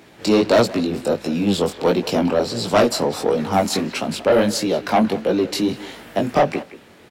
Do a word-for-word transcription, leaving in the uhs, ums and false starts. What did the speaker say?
D A does believe that the use of body cameras is vital for enhancing transparency, accountability, and public